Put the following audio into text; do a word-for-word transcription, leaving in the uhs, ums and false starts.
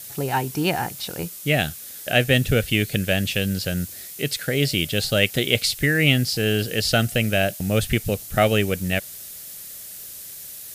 idea, actually. Yeah. I've been to a few conventions, and it's crazy. Just like the experience is, is something that most people probably would never